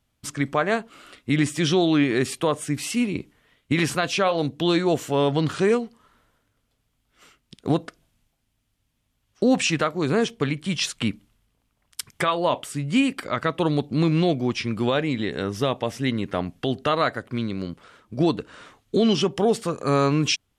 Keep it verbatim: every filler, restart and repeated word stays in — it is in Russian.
Скрипаля, или с тяжелой ситуацией в Сирии, или с началом плей-офф в эн ха эл. Вот общий такой, знаешь, политический коллапс идей, о котором вот мы много очень говорили за последние там, полтора, как минимум, года, он уже просто э, начинает